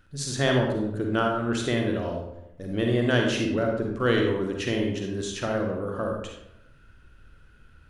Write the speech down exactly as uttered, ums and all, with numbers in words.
Missus Hamilton could not understand it all, and many a night she wept and prayed over the change in this child of her heart.